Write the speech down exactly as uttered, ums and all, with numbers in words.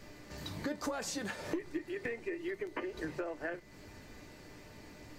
Good question. Do you think that you can paint yourself heavy?